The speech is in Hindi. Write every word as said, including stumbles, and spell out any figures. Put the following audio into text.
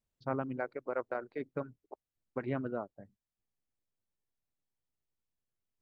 मसाला मिला के बर्फ डाल के एकदम बढ़िया मजा आता है।